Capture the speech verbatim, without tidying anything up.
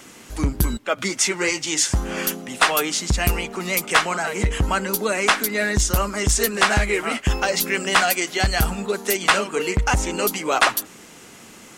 Boom boom kabiti rages before you shine ring kunyenke monage manu boy kunyere so me sim the nageri ice cream the nage janya hum go tell you no go lick as you no be wa